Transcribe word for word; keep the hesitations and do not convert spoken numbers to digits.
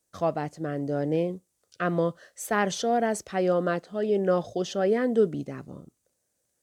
خوابتمندانه اما سرشار از پیامدهای ناخوشایند و بیدوام.